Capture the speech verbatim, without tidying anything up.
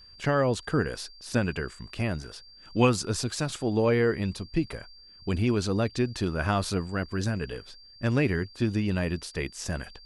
Charles Curtis, senator from Kansas, was a successful lawyer in Topeka when he was elected to the House of Representatives and later to the United States Senate.